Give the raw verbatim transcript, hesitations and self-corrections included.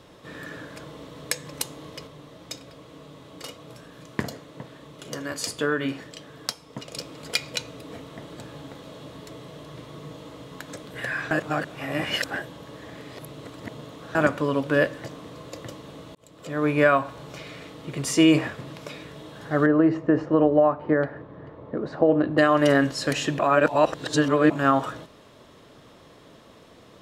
And that's sturdy. Okay, that up a little bit. There we go. You can see I released this little lock here. It was holding it down in, so it should auto off now.